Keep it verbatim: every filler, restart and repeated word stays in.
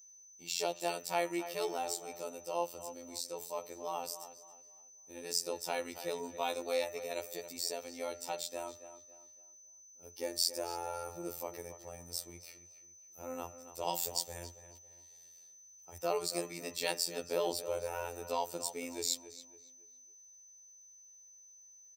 He shut down Tyreek Hill last week on the Dolphins. I mean, we still fucking lost. And it is still Tyreek Hill, who, by the way, I think had a fifty-seven yard touchdown against, uh, who the fuck are they playing this week? I don't know. Dolphins, man. I thought it was going to be the Jets and the Bills, but uh, the Dolphins being this